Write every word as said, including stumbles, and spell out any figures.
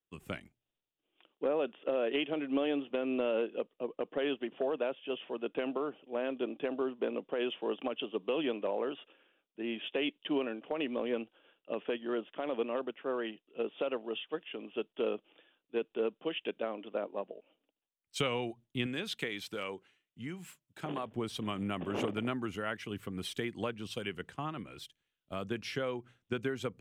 the thing? Well, it's uh, eight hundred million has been uh, appraised before. That's just for the timber. Land and timber has been appraised for as much as a billion dollars. The state two hundred twenty million uh, figure is kind of an arbitrary uh, set of restrictions that uh, that uh, pushed it down to that level. So in this case, though, you've come up with some numbers, or the numbers are actually from the state legislative economist, uh, that show that there's a